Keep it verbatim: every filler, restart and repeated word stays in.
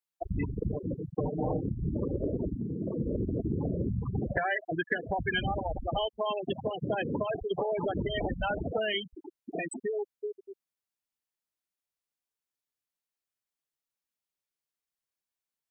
Okay, I'm just going to pop in another one. The whole time I'm just trying to stay as close to the board as I can with no speed and still.